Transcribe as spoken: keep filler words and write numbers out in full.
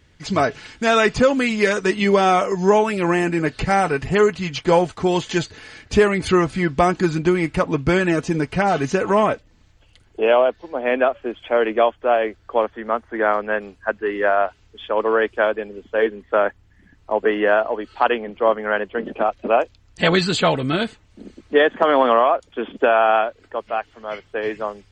Thanks, mate. Now, they tell me uh, that you are rolling around in a cart at Heritage Golf Course, just tearing through a few bunkers and doing a couple of burnouts in the cart. Is that right? Yeah, I put my hand up for this charity golf day quite a few months ago, and then had the, uh, the shoulder reco at the end of the season. So I'll be uh, I'll be putting and driving around a drinks cart today. How is the shoulder, Murph? Yeah, it's coming along all right. Just uh, got back from overseas on